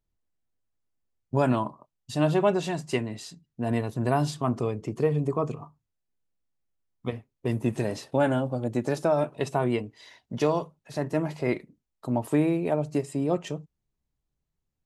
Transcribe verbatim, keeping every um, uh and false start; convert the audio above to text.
Bueno, o sea, no sé cuántos años tienes, Daniela. ¿Tendrás cuánto? ¿veintitrés, veinticuatro? Ve, veintitrés. Bueno, pues veintitrés está, está bien. Yo, o sea, el tema es que como fui a los dieciocho.